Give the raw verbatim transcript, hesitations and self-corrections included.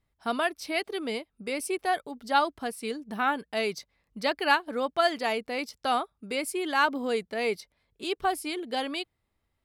हमर क्षेत्रमे बेसीतर उपजाउ फसिल धान अछि जकरा रोपल जाइत अछि तँ बेसी लाभ होइत अछि, ई फसिल गर्मीक